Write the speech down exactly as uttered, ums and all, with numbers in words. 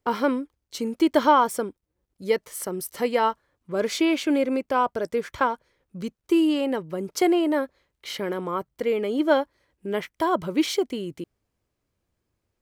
अहं चिन्तितः आसं यत् संस्थया वर्षेषु निर्मिता प्रतिष्ठा वित्तीयेन वञ्चनेन क्षणमात्रेणैव नष्टा भविष्यति इति।